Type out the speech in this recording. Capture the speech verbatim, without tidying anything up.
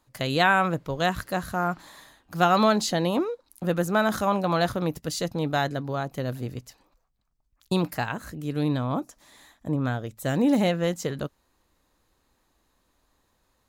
קיים ופורח ככה כבר המון שנים, ובזמן האחרון גם הולך ומתפשט מבעד לבועה התל אביבית. אם כך, גילוי נאות, אני מעריצה נלהבת של דוקטור